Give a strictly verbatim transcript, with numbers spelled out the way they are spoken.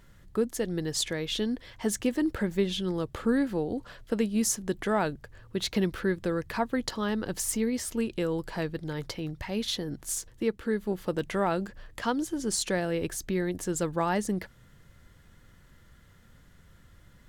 Goods Administration has given provisional approval for the use of the drug, which can improve the recovery time of seriously ill COVID nineteen patients. The approval for the drug comes as Australia experiences a rise in